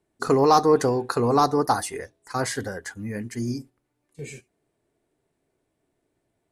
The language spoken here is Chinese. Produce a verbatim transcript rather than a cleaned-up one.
科罗拉多州科罗拉多大学，他是的成员之一。这是